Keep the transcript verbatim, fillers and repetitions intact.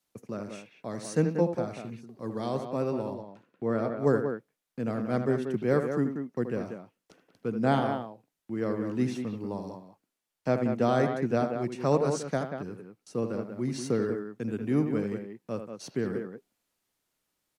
the flesh, our sinful passions aroused by the law, were at work in our members to bear fruit for death. But now we are released from the law, having died to that which held us captive, so that we serve in the new way of the Spirit.